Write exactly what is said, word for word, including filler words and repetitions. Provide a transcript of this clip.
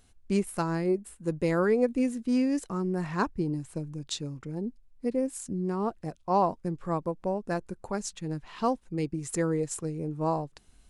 Besides the bearing of these views on the happiness of the children, it is not at all improbable that the question of health may be seriously involved.